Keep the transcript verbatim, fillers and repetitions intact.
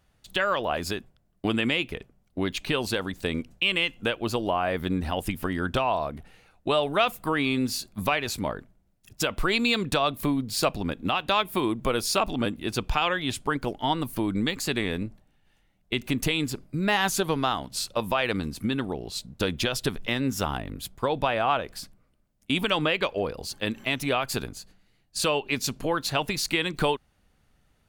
sterilize it when they make it, which kills everything in it that was alive and healthy for your dog. Well, Rough Greens VitaSmart. It's a premium dog food supplement. Not dog food, but a supplement. It's a powder you sprinkle on the food and mix it in. It contains massive amounts of vitamins, minerals, digestive enzymes, probiotics, even omega oils and antioxidants. So it supports healthy skin and coat.